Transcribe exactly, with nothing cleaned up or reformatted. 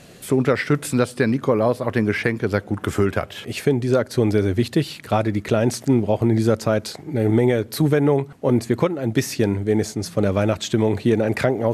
zu unterstützen, dass der Nikolaus auch den Geschenkesack gut gefüllt hat. Ich finde diese Aktion sehr, sehr wichtig. Gerade die Kleinsten brauchen in dieser Zeit eine Menge Zuwendung. Und wir konnten ein bisschen wenigstens von der Weihnachtsstimmung hier in ein Krankenhaus